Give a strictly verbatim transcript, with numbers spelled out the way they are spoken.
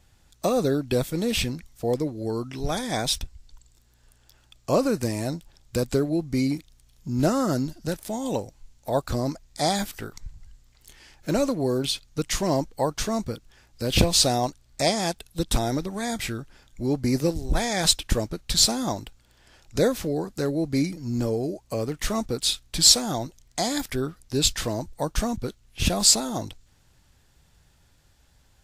other definition for the word last, other than that there will be none that follow or come after. In other words, the trump or trumpet that shall sound at the time of the rapture will be the last trumpet to sound. Therefore, there will be no other trumpets to sound after this trump or trumpet shall sound.